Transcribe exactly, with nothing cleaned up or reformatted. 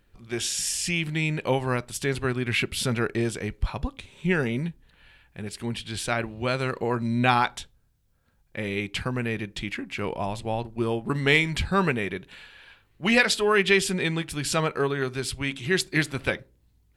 This evening over at the Stansbury Leadership Center is a public hearing, and it's going to decide whether or not a terminated teacher, Joe Oswald, will remain terminated. We had a story, Jason, in Leak to Leak Summit earlier this week. Here's, here's the thing.